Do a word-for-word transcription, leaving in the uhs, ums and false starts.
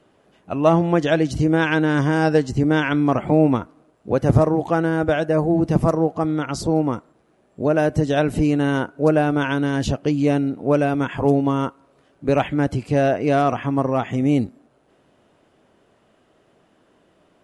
اللهم اجعل اجتماعنا هذا اجتماعا مرحوما وتفرقنا بعده تفرقا معصوما، ولا تجعل فينا ولا معنا شقيا ولا محروما برحمتك يا أرحم الراحمين.